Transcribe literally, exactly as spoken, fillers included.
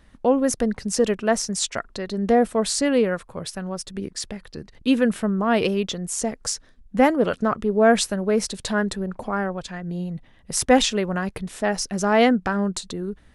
always been considered less instructed and therefore sillier, of course, than was to be expected, even from my age and sex, then will it not be worse than a waste of time to inquire what I mean, especially when I confess, as I am bound to do,